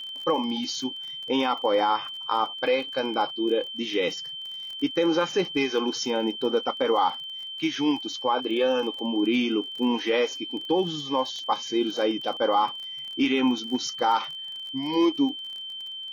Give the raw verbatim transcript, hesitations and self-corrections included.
compromisso em apoiar a pré-candidatura de Jéssica. E temos a certeza, Luciano e toda Taperoá, que juntos com Adriano, com Murilo, com Jéssica, com todos os nossos parceiros aí de Taperoá, iremos buscar muito